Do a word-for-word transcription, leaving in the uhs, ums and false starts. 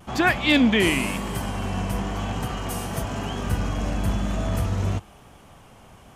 to Indy.